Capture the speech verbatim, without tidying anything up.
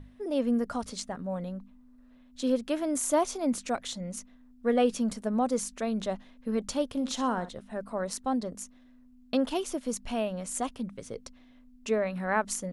Leaving the cottage that morning, she had given certain instructions relating to the modest stranger who had taken charge of her correspondence, in case of his paying a second visit during her absence.